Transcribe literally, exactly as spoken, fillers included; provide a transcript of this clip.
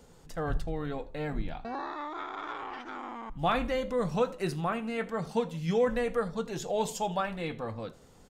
territorial area. My neighborhood is my neighborhood. Your neighborhood is also my neighborhood.